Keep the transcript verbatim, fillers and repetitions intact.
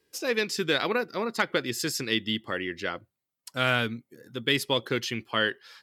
Let's dive into the, I want to, I want to talk about the assistant A D part of your job. Um, the baseball coaching part.